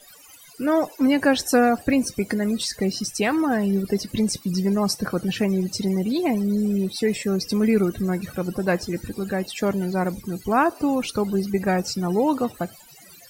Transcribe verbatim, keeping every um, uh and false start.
Ну, мне кажется, в принципе, экономическая система и вот эти принципы девяностых в отношении ветеринарии, они все еще стимулируют многих работодателей предлагать черную заработную плату, чтобы избегать налогов,